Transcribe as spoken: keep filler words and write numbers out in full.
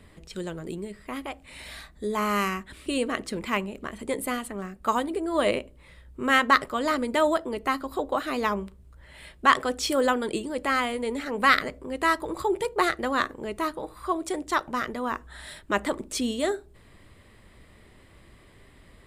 chiều lòng nói ý người khác ấy, là khi bạn trưởng thành ấy, bạn sẽ nhận ra rằng là có những cái người ấy mà bạn có làm đến đâu ấy, người ta cũng không có hài lòng. Bạn có chiều lòng ý người ta đến hàng vạn ấy, người ta cũng không thích bạn đâu ạ, người ta cũng không trân trọng bạn đâu ạ. Mà thậm chí á,